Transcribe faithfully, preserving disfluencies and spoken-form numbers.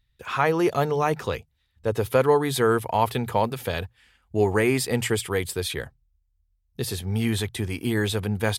highly unlikely that the Federal Reserve, often called the Fed, will raise interest rates this year. This is music to the ears of investors.